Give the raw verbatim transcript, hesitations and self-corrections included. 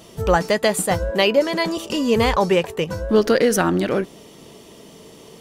Pletete se, najdeme na nich i jiné objekty. Byl to i záměr